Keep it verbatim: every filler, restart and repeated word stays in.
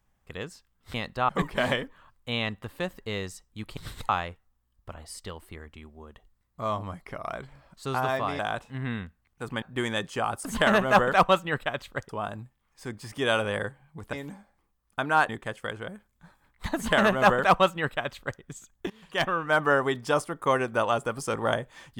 It is? Can't die. Okay. And the fifth is, you can't die, but I still feared you would. Oh my god. So there's the I five. That. Mm-hmm. That's my doing that Jots. I can't remember. that, that wasn't your catchphrase. One. So just get out of there with that. I'm not new catchphrase, right? I can't remember. that, that wasn't your catchphrase. Can't remember. We just recorded that last episode where I